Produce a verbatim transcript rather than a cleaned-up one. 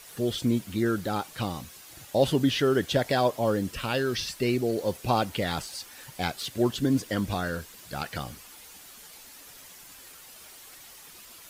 full sneak gear dot com. Also be sure to check out our entire stable of podcasts at sportsmans empire dot com.